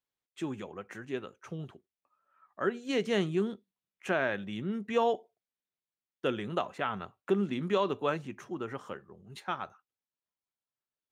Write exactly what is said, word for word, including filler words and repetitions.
就有了直接的冲突。而叶剑英在林彪的领导下呢，跟林彪的关系处的是很融洽的。